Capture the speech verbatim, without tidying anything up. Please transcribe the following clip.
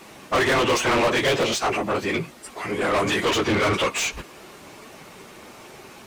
perquè no tots tenen l'etiqueta, s'estan repartint, quan ja vam dir que els tindran tots.